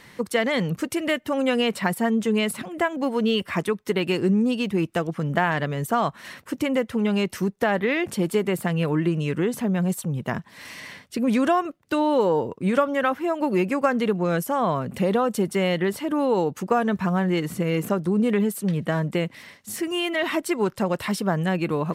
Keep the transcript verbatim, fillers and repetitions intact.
독자는 푸틴 대통령의 자산 중에 상당 부분이 가족들에게 은닉이 돼 있다고 본다라면서 푸틴 대통령의 두 딸을 제재 대상에 올린 이유를 설명했습니다. 지금 유럽도 유럽연합 회원국 외교관들이 모여서 대러 제재를 새로 부과하는 방안에 대해서 논의를 했습니다. 그런데 승인을 하지 못하고 다시 만나기로 하고